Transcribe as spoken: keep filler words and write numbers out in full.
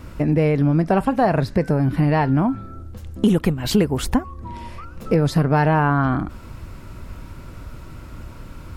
Del momento, la falta de respeto en general, ¿no? ¿Y lo que más le gusta? Eh, observar a...